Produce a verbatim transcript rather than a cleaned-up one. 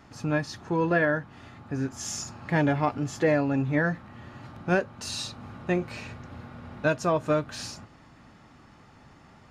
some nice cool air, because it's kind of hot and stale in here. But I think that's all, folks.